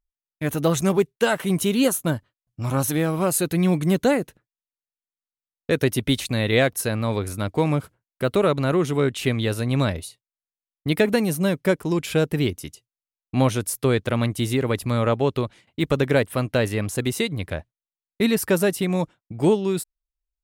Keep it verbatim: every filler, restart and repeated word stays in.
Это должно быть так интересно! Но разве вас это не угнетает? Это типичная реакция новых знакомых, которые обнаруживают, чем я занимаюсь. Никогда не знаю, как лучше ответить. Может, стоит романтизировать мою работу и подыграть фантазиям собеседника? Или сказать ему голую